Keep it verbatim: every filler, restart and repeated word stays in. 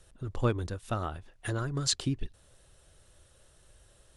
An appointment at five, and I must keep it.